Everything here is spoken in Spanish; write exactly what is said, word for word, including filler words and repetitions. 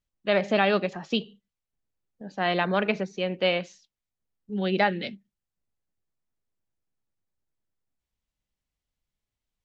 debe ser algo que es así. O sea, el amor que se siente es muy grande.